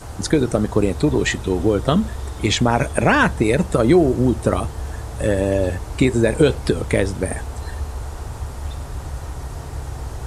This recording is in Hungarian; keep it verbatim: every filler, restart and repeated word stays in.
ez között, amikor én tudósító voltam, és már rátért a jó útra kétezer-öttől kezdve